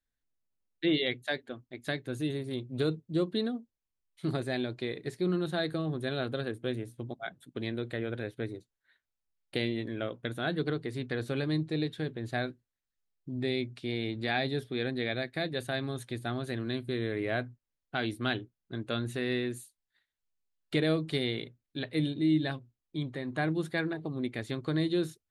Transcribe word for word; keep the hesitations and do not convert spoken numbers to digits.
Sí, exacto, exacto, sí, sí, sí. Yo, yo opino, o sea, en lo que es que uno no sabe cómo funcionan las otras especies, suponga- suponiendo que hay otras especies, que en lo personal yo creo que sí, pero solamente el hecho de pensar de que ya ellos pudieron llegar acá, ya sabemos que estamos en una inferioridad abismal. Entonces, creo que la- el, y la, intentar buscar una comunicación con ellos